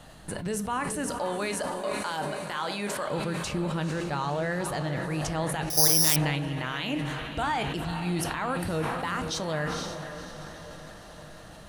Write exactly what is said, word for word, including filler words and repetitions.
This box is always um, valued for over two hundred dollars, and then it retails at forty-nine ninety-nine. But if you use our code BACHELOR,